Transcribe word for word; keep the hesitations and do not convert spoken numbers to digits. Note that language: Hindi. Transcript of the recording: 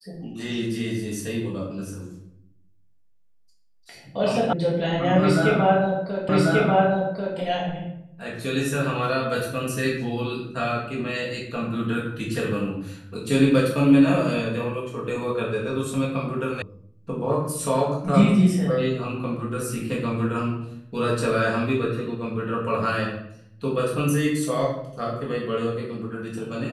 जी जी जी, सही बोला आपने सर। और सर फ्यूचर प्लान है अब हमारा इसके बाद आपका क्या है? एक्चुअली सर हमारा बचपन से गोल था कि मैं एक कंप्यूटर टीचर बनूं। एक्चुअली बचपन में ना अ, जब हम लोग छोटे हुआ करते थे तो उस समय कंप्यूटर नहीं, तो बहुत शौक था जी जी सर। भाई हम कंप्यूटर सीखें, कंप्यूटर हम पूरा चलाएं, हम भी बच्चे को कंप्यूटर पढ़ाएं। तो बचपन से एक शौक था कि भाई बड़े होके कंप्यूटर टीचर बने।